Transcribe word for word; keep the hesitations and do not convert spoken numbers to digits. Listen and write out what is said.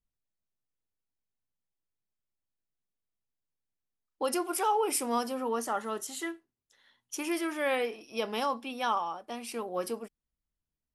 我就不知道为什么，就是我小时候其实其实就是也没有必要啊，但是我就不。